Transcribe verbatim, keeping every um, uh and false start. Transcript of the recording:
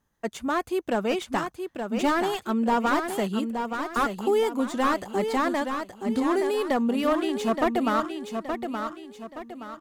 કચ્છમાંથી પ્રવેશતાથી જાણે અમદાવાદ સહિત આખું ગુજરાત અચાનક ધૂળની ડમરીઓની ઝપટમાં ઝપટમાં ઝપટમાં